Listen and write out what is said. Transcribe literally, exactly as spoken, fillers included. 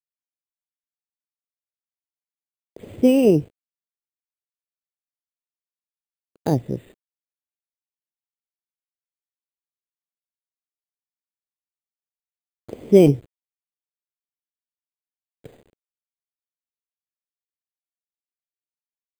Sim. Achas? Sim.